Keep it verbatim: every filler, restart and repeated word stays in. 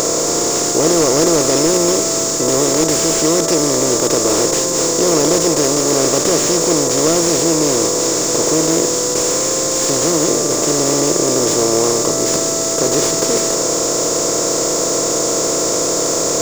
wale wale wadhamini wenye sisi wote ni mkataba wetu. Pia unaniambia unanipatia siku nijiwaze hili kwa kweli sijui, lakini mimi ndio msomo wangu kabisa. Kajifikiria.